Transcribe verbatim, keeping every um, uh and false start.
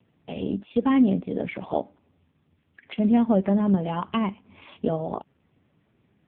哎七八年级的时候，成天会跟他们聊爱，有